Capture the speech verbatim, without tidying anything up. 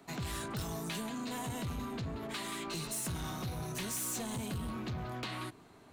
call your name, it's all the same.